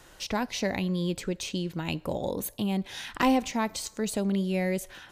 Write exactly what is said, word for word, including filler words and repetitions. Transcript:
structure I need to achieve my goals. And I have tracked for so many years